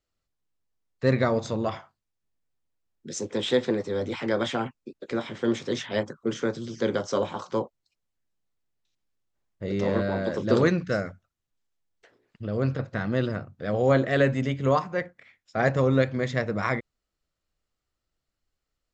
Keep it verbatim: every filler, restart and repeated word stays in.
ترجع وتصلحها. بس انت مش شايف ان تبقى دي حاجه بشعه؟ يبقى كده حرفيا مش هتعيش حياتك، كل شويه تفضل ترجع تصلح اخطاء. انت هي عمرك ما هتبطل لو تغلط. انت لو انت بتعملها، لو هو الآلة دي ليك لوحدك، ساعتها اقول لك ماشي، هتبقى حاجة